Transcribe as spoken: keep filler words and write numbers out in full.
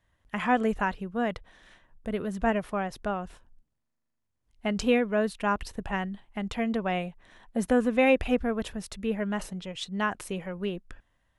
I hardly thought he would, but it was better for us both." And here Rose dropped the pen and turned away, as though the very paper which was to be her messenger should not see her weep.